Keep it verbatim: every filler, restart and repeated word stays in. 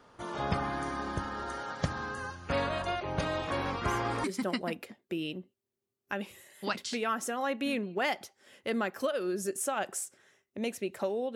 I just don't like being, I mean, wet. To be honest, I don't like being wet in my clothes. It sucks. It makes me cold.